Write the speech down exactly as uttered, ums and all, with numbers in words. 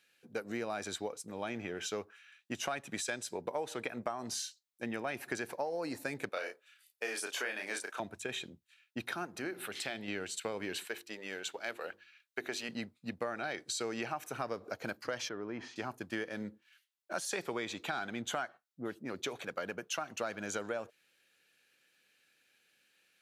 that realizes what's in the line here. So you try to be sensible, but also getting balance in your life. Because if all you think about is the training, is the competition, you can't do it for ten years, twelve years, fifteen years, whatever, because you you, you burn out. So you have to have a, a kind of pressure release. You have to do it in as safe a way as you can. I mean, track, we were you know joking about it, but track driving is a relative